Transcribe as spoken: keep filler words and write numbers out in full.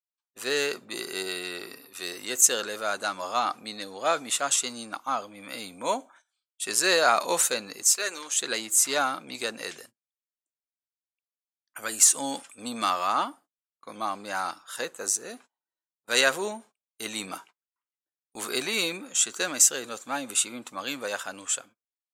ויצר לב האדם רע מנעוריו משעה שננער ממאי אמו, שזה האופן אצלנו של היציאה מגן עדן. ויסעו ממרא, כלומר מהחטא הזה, ויבואו אלימה. ובאלים שתים עשרה עינות מים ושבעים תמרים ויחנו שם.